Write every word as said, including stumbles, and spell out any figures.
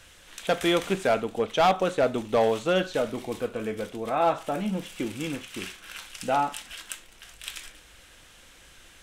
Și apoi eu cât se aduc o ceapă, se aduc douăzeci, se aduc o toată legătura asta, nici nu știu, nici nu știu. Da?